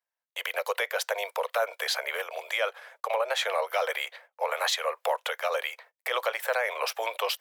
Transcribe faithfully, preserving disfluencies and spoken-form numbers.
y pinacotecas tan importantes a nivel mundial como la National Gallery o la National Portrait Gallery, que localizará en los puntos